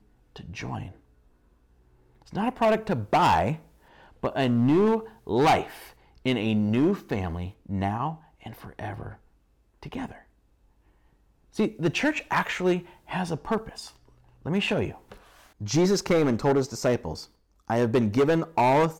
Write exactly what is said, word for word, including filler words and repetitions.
to join. It's not a product to buy, but a new life in a new family now and forever together. See, the church actually has a purpose. Let me show you. Jesus came and told his disciples, I have been given all